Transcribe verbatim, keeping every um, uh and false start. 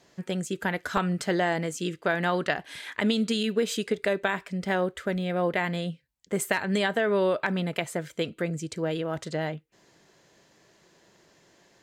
things you've kind of come to learn as you've grown older. I mean, do you wish you could go back and tell twenty-year-old Annie this, that and the other? Or, I mean, I guess everything brings you to where you are today.